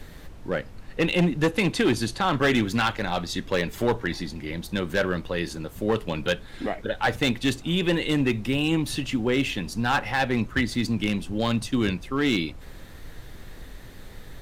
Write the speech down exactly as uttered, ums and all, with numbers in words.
Right. And and the thing, too, is this Tom Brady was not going to obviously play in four preseason games. No veteran plays in the fourth one. But, right. but I think just even in the game situations, not having preseason games one, two, and three,